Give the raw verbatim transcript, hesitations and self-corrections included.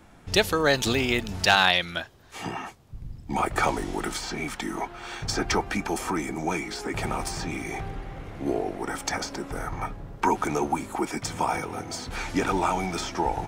Differently in dime. My coming would have saved you, set your people free in ways they cannot see. War would have tested them, broken the weak with its violence, yet allowing the strong